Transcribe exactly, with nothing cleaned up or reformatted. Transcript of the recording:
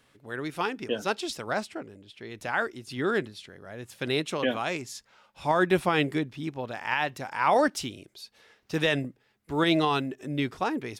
Where do we find people? Yeah. It's not just the restaurant industry. It's our, it's your industry, right? It's financial yeah. advice. Hard to find good people to add to our teams to then bring on a new client base.